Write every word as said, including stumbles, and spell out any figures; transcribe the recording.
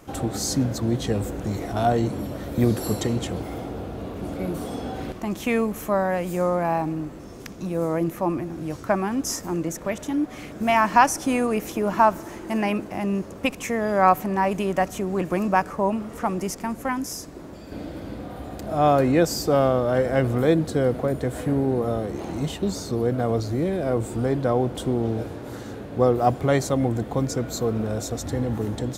to seeds which have the high yield potential. Okay. Thank you for your um, your inform your comments on this question. May I ask you if you have a name and picture of an idea that you will bring back home from this conference? Uh, yes, uh, I, I've learned uh, quite a few uh, issues when I was here. I've learned how to well apply some of the concepts on uh, sustainable intensive